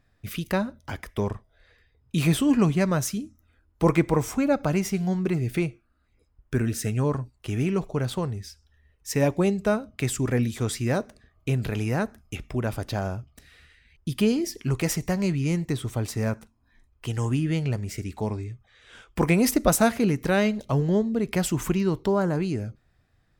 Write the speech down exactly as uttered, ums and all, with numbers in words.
significa actor. Y Jesús los llama así porque por fuera parecen hombres de fe, pero el Señor, que ve los corazones, se da cuenta que su religiosidad en realidad es pura fachada. ¿Y qué es lo que hace tan evidente su falsedad? Que no viven la misericordia. Porque en este pasaje le traen a un hombre que ha sufrido toda la vida,